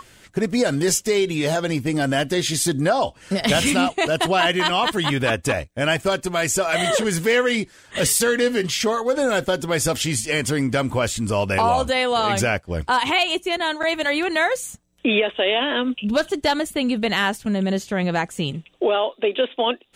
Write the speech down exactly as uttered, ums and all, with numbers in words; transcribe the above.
Could it be on this day? Do you have anything on that day? She said, no, that's not, that's why I didn't offer you that day. And I thought to myself, I mean, she was very assertive and short with it. And I thought to myself, she's answering dumb questions all day all long. All day long. Exactly. Uh, hey, it's Anna on Raven. Are you a nurse? Yes, I am. What's the dumbest thing you've been asked when administering a vaccine? Well, they just want